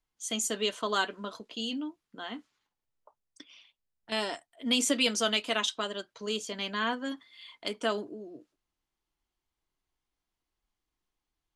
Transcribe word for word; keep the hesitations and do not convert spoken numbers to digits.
sem saber falar marroquino, não é? Uh, nem sabíamos onde é que era a esquadra de polícia, nem nada. Então o